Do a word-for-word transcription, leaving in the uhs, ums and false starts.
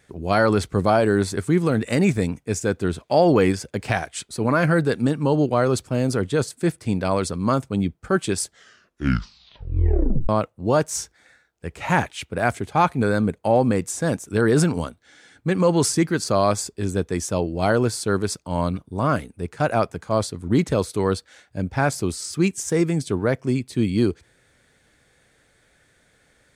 Wireless providers, if we've learned anything, it's that there's always a catch. So when I heard that Mint Mobile wireless plans are just fifteen dollars a month when you purchase, I thought, what's the catch? But after talking to them, it all made sense. There isn't one. Mint Mobile's secret sauce is that they sell wireless service online. They cut out the cost of retail stores and pass those sweet savings directly to you.